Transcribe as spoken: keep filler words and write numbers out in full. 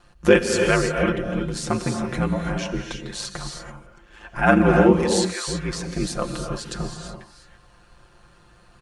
This very good was something for Colonel Ashley to discover, and with all his skill he set himself to his task.